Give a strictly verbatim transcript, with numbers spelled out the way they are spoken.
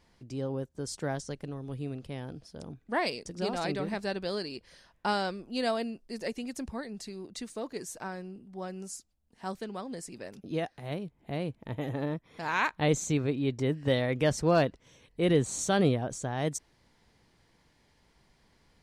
deal with the stress like a normal human can. So right, you know, I don't dude. have that ability. Um, you know, and it, I think it's important to to focus on one's health and wellness even. Yeah. Hey, hey. ah. I see what you did there. Guess what? It is sunny outside.